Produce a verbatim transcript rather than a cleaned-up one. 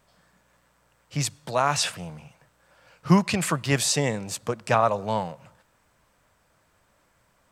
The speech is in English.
He's blaspheming. Who can forgive sins but God alone?